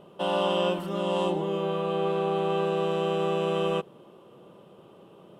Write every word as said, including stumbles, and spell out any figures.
of the world.